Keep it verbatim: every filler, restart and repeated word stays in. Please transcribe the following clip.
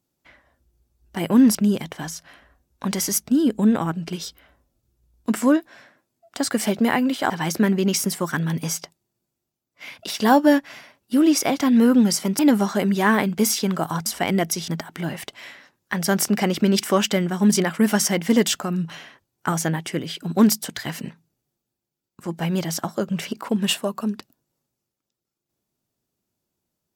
Bei uns nie etwas. Und es ist nie unordentlich. Obwohl, das gefällt mir eigentlich auch. Da weiß man wenigstens, woran man ist. Ich glaube, Julis Eltern mögen es, wenn eine Woche im Jahr ein bisschen geordnet verändert sich nicht abläuft. Ansonsten kann ich mir nicht vorstellen, warum sie nach Riverside Village kommen. Außer natürlich, um uns zu treffen. Wobei mir das auch irgendwie komisch vorkommt.